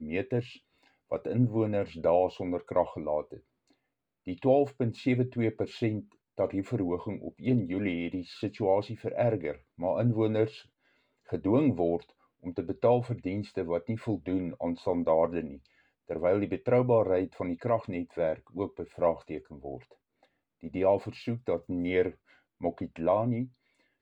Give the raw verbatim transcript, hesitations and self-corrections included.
meters wat inwoners daar sonder krag gelaat het. Die twaalf komma sewe twee persent tariefverhoging op een Julie het die situasie vererger, maar inwoners gedwing word om te betaal vir dienste wat nie voldoen aan standaarde nie, terwyl die betroubaarheid van die kragnetwerk ook bevraagteken word. Die D A versoek dat meneer Mokitlani